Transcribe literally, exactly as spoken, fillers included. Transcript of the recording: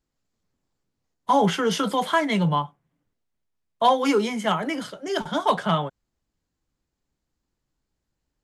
哦，是是做菜那个吗？哦，我有印象，那个很那个很好看，我